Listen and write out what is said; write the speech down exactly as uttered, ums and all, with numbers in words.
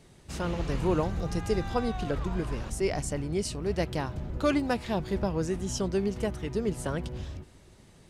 Finlandais volants ont été les premiers pilotes W R C à s'aligner sur le Dakar. Colin McRae a pris part aux éditions deux mille quatre et deux mille cinq.